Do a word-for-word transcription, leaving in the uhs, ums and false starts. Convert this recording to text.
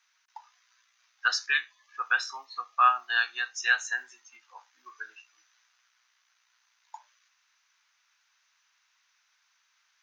Das Bildverbesserungsverfahren reagiert sehr sensitiv auf Überbelichtung.